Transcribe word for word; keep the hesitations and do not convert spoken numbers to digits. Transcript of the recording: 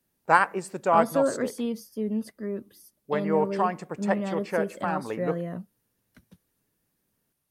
That is the diagnostic. Also, it receives students groups when you're trying to protect your church family. Look,